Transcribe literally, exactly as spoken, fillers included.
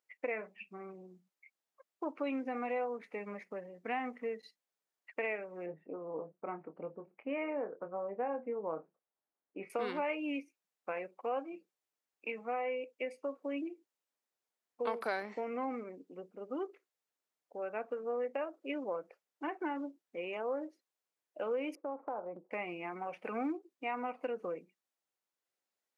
escreves num polvinhos amarelos, tem umas coisas brancas, escreves o, pronto, o produto que é, a validade e o lote. E só hum. vai isso, vai o código e vai esse papelinho com, okay. com o nome do produto, com a data de validade e o lote. Mais nada. E elas ali só sabem que tem a amostra um e a amostra dois.